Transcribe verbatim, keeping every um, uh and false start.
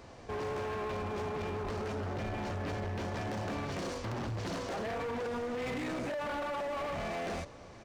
I never will leave you, girl.